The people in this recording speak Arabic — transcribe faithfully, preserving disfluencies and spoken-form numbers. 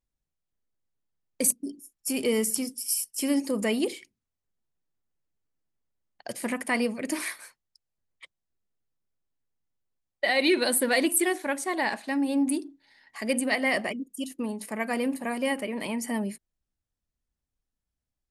ستي... ستي... ستودنت اوف ذا يير. اتفرجت عليه برضه. تقريبا اصل بقالي كتير ما اتفرجتش على افلام هندي. الحاجات دي بقى بقالي كتير من اتفرج عليها متفرج عليها تقريبا ايام ثانوي.